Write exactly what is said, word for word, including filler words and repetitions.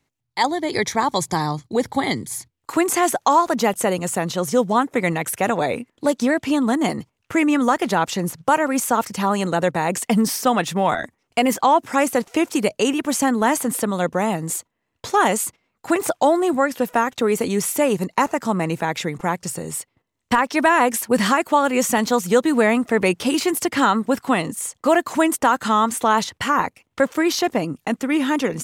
Elevate your travel style with Quince. Quince has all the jet-setting essentials you'll want for your next getaway, like European linen, premium luggage options, buttery soft Italian leather bags, and so much more. And is all priced at fifty to eighty percent less than similar brands. Plus, Quince only works with factories that use safe and ethical manufacturing practices. Pack your bags with high-quality essentials you'll be wearing for vacations to come with Quince. Go to quince.com slash pack for free shipping and three hundred